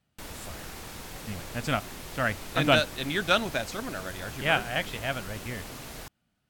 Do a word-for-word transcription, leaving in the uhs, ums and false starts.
Fire. Anyway, that's enough. Sorry, I'm and, done. Uh, and you're done with that sermon already, aren't you? Yeah, Brad? I actually have it right here.